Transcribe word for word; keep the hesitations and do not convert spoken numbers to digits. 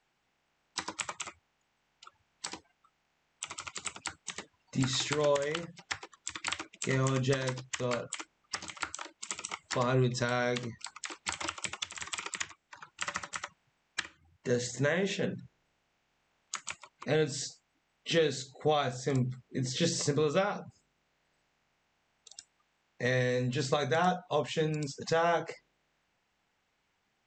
destroy getObject dot value tag destination, and it's just quite simple. It's just as simple as that. And just like that, options, attack,